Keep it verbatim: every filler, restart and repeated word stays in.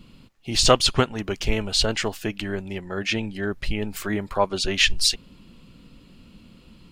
He subsequently became a central figure in the emerging European free improvisation scene.